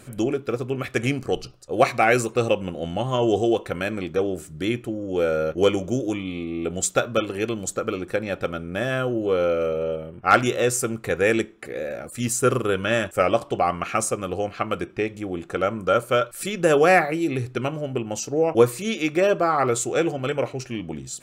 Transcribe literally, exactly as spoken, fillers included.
دول الثلاثه دول محتاجين بروجكت. واحده عايزه تهرب من امها وهو كمان الجو في بيته ولجوءه لمستقبل غير المستقبل اللي كان يتمناه، وعلي قاسم كذلك في سر ما في علاقته بعم حسن اللي هو محمد التاجي والكلام ده. ففي دواعي لاهتمامهم بالمشروع وفي اجابه على سؤال هم ليه ما راحوش للبوليس.